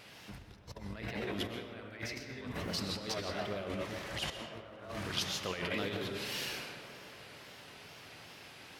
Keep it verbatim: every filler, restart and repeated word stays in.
Just delayed it.